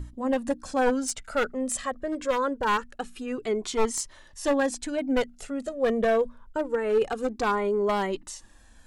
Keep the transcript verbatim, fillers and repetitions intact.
One of the closed curtains had been drawn back a few inches so as to admit through the window a ray of the dying light.